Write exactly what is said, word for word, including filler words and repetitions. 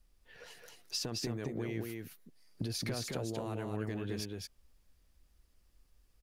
something, something that we've, we've discussed, discussed a lot, and we're going to just